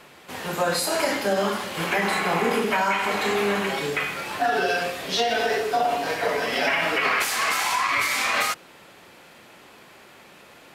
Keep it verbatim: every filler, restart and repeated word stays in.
Le vol cent quatorze est maintenant au départ pour tenir le dos. Alors, j'aimerais tant d'accorder un